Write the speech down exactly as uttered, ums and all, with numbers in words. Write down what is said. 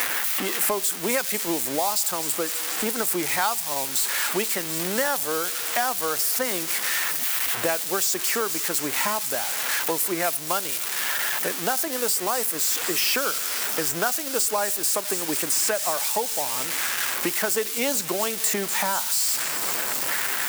Folks, we have people who've lost homes, but even if we have homes, we can never, ever think that we're secure because we have that, or if we have money. Nothing in this life is, is sure. Is nothing in this life is something that we can set our hope on, because it is going to pass.